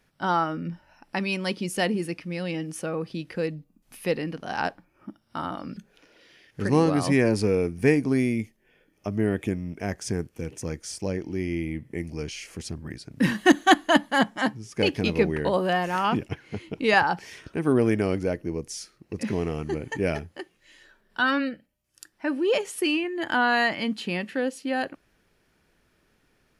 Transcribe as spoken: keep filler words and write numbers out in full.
Um, I mean, like you said, he's a chameleon, so he could fit into that. Um, as long well. as he has a vaguely American accent that's like slightly English for some reason. It's got kind of a weird. You could pull that off. Yeah. yeah. Never really know exactly what's what's going on, but yeah. Um, have we seen uh, Enchantress yet?